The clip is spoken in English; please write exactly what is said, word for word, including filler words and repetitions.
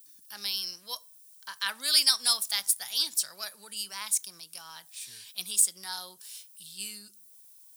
I mean, what? I really don't know if that's the answer. What What are you asking me, God? Sure. And he said, no, you